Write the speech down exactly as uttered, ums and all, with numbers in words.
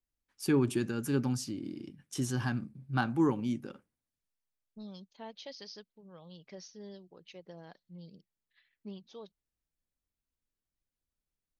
所以我觉得这个东西其实还蛮不容易的。嗯，它确实是不容易，可是我觉得你你做